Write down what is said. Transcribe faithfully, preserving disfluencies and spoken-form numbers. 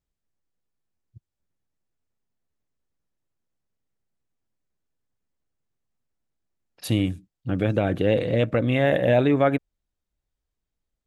Sim, é verdade. É, é, para mim é ela e o Wagner.